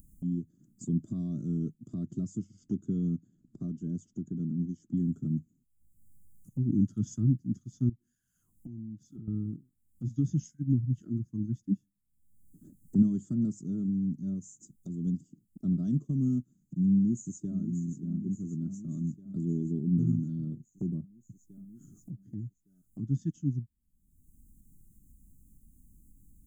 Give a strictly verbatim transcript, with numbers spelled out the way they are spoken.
so ein paar, äh, paar klassische Stücke, ein paar Jazzstücke dann irgendwie spielen können. Oh, interessant, interessant. Und äh, also du hast das Studium noch nicht angefangen, richtig? Genau, ich fange das ähm, erst, also wenn ich dann reinkomme, nächstes Jahr im, im Wintersemester an, also so um den äh, Oktober. Okay, aber das ist jetzt schon so